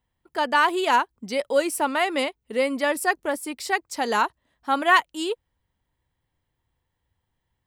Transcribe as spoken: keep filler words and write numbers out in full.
कदाहिया, जे ओहि समयमे रेंजर्सक प्रशिक्षक छलाह, हमरा ई